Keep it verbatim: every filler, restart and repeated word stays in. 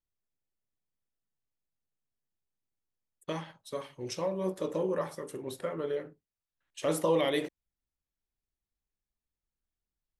صح صح، وإن شاء الله التطور أحسن في المستقبل يعني. مش عايز أطول عليك.